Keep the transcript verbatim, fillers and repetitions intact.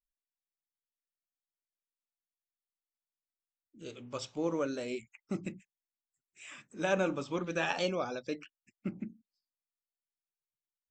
الباسبور ولا ايه؟ لا انا الباسبور بتاعي حلو على فكرة.